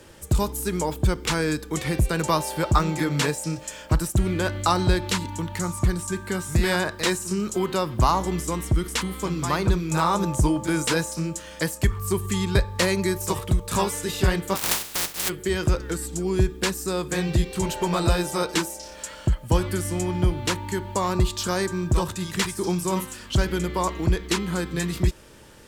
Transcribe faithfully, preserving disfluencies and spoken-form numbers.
trotzdem oft verpeilt und hältst deine Bars für angemessen. Hattest du ne Allergie und kannst keine Snickers mehr essen? Oder warum sonst wirkst du von meinem Namen so besessen? Es gibt so viele Angles, doch du traust dich einfach. Wäre es wohl besser, wenn die Tonspur mal leiser ist. Wollte so ne wacke Bar nicht schreiben, doch die kriegst du umsonst. Schreibe ne Bar ohne Inhalt, nenn ich mich